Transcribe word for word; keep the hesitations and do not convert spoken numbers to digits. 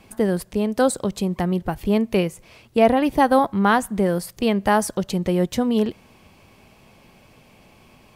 de doscientos ochenta mil pacientes y ha realizado más de doscientas ochenta y ocho mil